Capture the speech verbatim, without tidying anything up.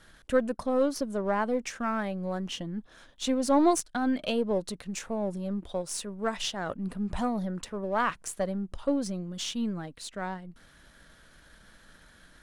Toward the close of the rather trying luncheon, she was almost unable to control the impulse to rush out and compel him to relax that imposing machine-like stride.